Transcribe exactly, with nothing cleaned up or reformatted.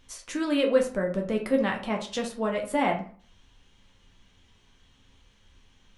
Truly it whispered, but they could not catch just what it said.